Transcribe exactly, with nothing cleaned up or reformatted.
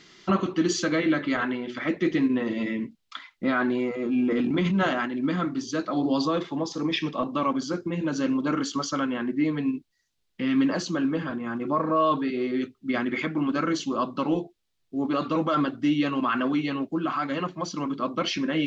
انا كنت لسه جاي لك يعني في حته ان يعني ال- المهنه، يعني المهن بالذات او الوظائف في مصر مش متقدره، بالذات مهنه زي المدرس مثلا. يعني دي من من اسمى المهن. يعني بره بي يعني بيحبوا المدرس ويقدروه، وبيقدروه بقى ماديا ومعنويا وكل حاجه. هنا في مصر ما بيتقدرش من اي